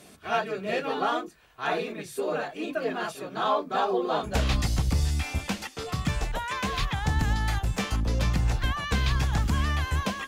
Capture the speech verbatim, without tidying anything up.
Rádio Nederland, a emissora internacional da Holanda.